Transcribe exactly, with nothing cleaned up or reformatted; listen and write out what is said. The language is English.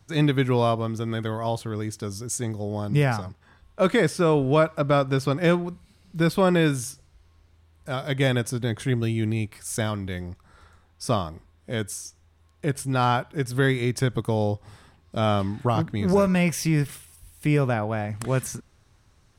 individual albums, and they were also released as a single one. Yeah. So. Okay, so what about this one? It, this one is, uh, again, it's an extremely unique sounding song. It's it's not, it's very atypical um, rock music. What makes you feel that way? What's